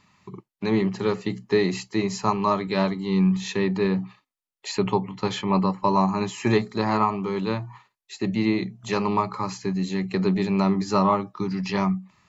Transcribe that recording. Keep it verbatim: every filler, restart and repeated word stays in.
Ne bileyim trafikte işte insanlar gergin, şeyde işte toplu taşımada falan hani sürekli her an böyle işte biri canıma kastedecek ya da birinden bir zarar göreceğim.